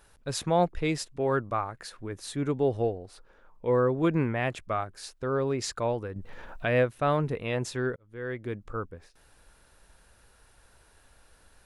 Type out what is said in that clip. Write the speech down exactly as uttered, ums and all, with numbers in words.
A small pasteboard box with suitable holes, or a wooden matchbox thoroughly scalded, I have found to answer a very good purpose.